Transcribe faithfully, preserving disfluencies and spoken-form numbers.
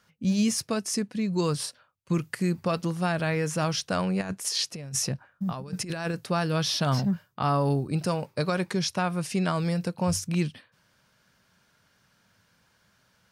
E isso pode ser perigoso, porque pode levar à exaustão e à desistência, ao atirar a toalha ao chão. Ao... Então, agora que eu estava finalmente a conseguir